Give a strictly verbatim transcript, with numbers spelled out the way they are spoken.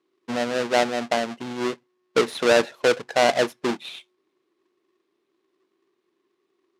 نام زمانبندی به صورت خودکار از پیش